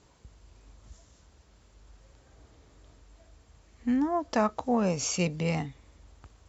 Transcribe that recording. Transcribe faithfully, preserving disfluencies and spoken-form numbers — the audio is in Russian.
ну такое себе